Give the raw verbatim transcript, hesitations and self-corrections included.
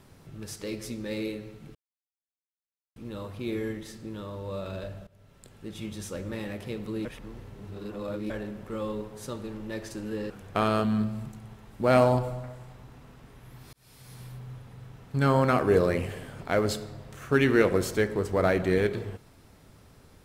mistakes you made, you know, here, just, you know, uh, that you just like, man, I can't believe it, or have you tried to grow something next to this? Um, well, no, not really. I was pretty realistic with what I did.